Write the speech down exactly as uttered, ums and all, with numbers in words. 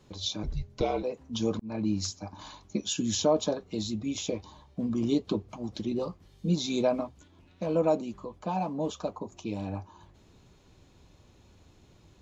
di tale giornalista che sui social esibisce un biglietto putrido, mi girano e allora dico: cara mosca cocchiera,